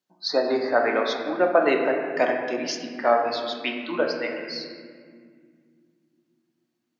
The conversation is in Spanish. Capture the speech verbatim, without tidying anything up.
Se aleja de la oscura paleta característica de sus pinturas negras.